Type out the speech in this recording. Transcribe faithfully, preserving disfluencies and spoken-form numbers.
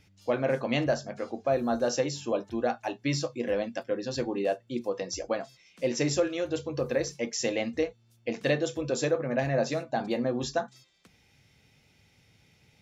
¿Cuál me recomiendas? Me preocupa el Mazda seis, su altura al piso y reventa. Priorizo seguridad y potencia. Bueno, el seis All New dos punto tres, excelente. El tres dos punto cero, primera generación, también me gusta.